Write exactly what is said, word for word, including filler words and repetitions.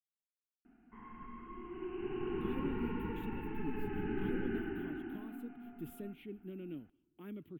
I will be a person of peace. I will not cause gossip, dissension. No, no, no. I'm a person